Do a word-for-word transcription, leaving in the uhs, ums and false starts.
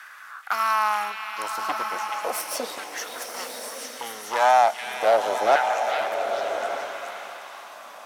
А... Я стихи ты пишешь? Стихи пишу. Я даже знаю...